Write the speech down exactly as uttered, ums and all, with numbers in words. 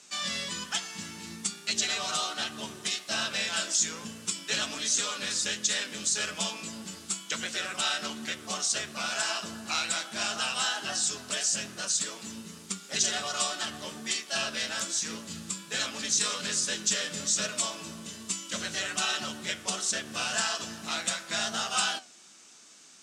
Échale borona, compita Venancio, de las municiones écheme un sermón. Yo prefiero, hermano, que por separado haga cada bala su presentación. Échale borona, compita Venancio, de las municiones écheme un sermón. Yo prefiero, hermano, que por separado haga cada bala.